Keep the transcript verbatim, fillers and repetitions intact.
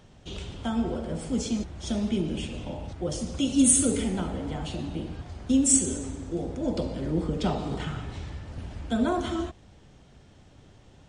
当我的父亲生病的时候，我是第一次看到人家生病，因此我不懂得如何照顾他。等到他